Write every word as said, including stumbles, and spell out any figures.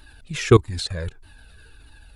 He shook his head.